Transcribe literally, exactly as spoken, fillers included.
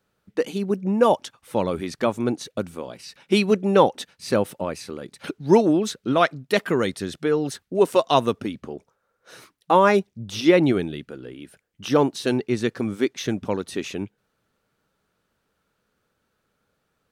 that he would not follow his government's advice. He would not self-isolate. Rules, like decorators' bills, were for other people. I genuinely believe Johnson is a conviction politician